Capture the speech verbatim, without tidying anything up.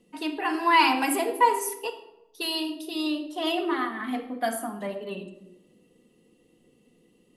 aqui para não é, mas ele faz isso que, que, que queima a reputação da igreja.